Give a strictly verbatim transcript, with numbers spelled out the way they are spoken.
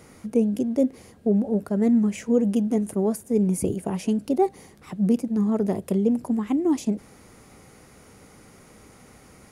جدا جدا وكمان مشهور جدا في وسط النساء، فعشان كده حبيت النهارده اكلمكم عنه عشان